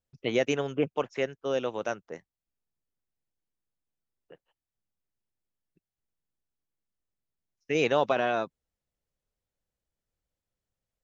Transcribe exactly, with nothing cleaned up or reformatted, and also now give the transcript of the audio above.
que ya tiene un diez por ciento de los votantes. Sí, no, para,